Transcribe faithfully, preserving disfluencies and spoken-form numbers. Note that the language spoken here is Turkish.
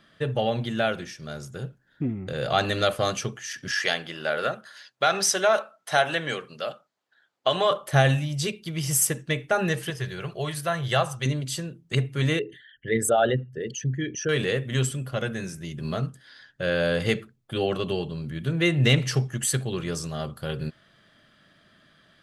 Ve babamgiller de üşümezdi. Hmm. Ee, annemler falan çok üş üşüyengillerden. Ben mesela terlemiyorum da. Ama terleyecek gibi hissetmekten nefret ediyorum. O yüzden yaz benim için hep böyle rezaletti. Çünkü şöyle biliyorsun Karadenizliydim ben. Ee, hep orada doğdum büyüdüm ve nem çok yüksek olur yazın abi Karadeniz.